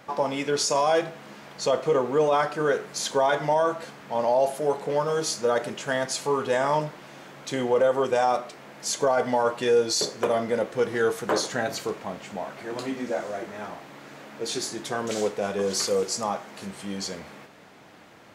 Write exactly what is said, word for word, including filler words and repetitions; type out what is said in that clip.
on either side. So I put a real accurate scribe mark on all four corners that I can transfer down to whatever that scribe mark is that I'm going to put here for this transfer punch mark. Here, let me do that right now. Let's just determine what that is so it's not confusing.